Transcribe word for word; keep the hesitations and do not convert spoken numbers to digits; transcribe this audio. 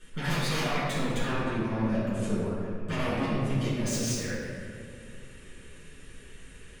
Because I got to have told you all that before, but I didn't think it necessary.